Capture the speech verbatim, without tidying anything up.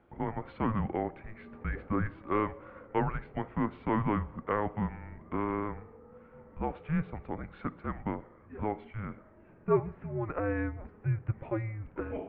I'm a solo artist these days. Um, I released my first solo album um, last year sometime, I think September last year. That was the one, um, the, the pie, uh,